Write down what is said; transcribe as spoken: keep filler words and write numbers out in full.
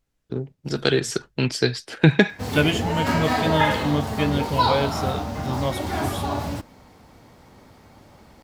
Desapareça, como disseste. Já viste como é que uma pequena, uma pequena conversa do nosso percurso